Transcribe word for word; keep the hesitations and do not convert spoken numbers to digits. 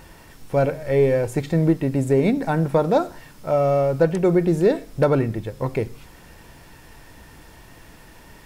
For a sixteen bit it is a int, and for the uh, thirty-two bit is a double integer. Okay.